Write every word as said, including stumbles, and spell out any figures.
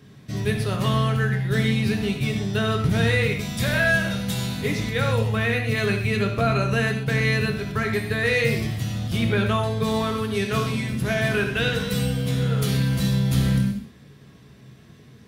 It's a hundred degrees and you're getting up, hey, tough. It's your old man yelling, get up out of that bed at the break of day. Keeping on going when you know you've had enough.